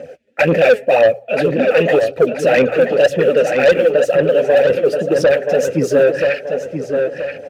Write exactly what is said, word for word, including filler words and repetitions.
angreifbar, also ein Angriffspunkt sein könnte. Das wäre das eine. Und das andere war das, was du gesagt hast, diese, dass diese